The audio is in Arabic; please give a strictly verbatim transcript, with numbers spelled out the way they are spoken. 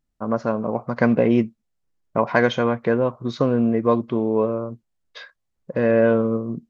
مثلا أروح مكان بعيد أو حاجة شبه كده، خصوصا إني برضو آه،